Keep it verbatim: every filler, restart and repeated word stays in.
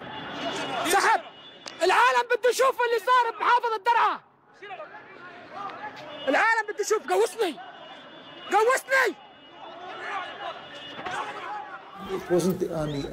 سحب. العالم بده يشوف اللي صار بمحافظة درعا. العالم بده يشوف. قوصني قوصني. It wasn't the army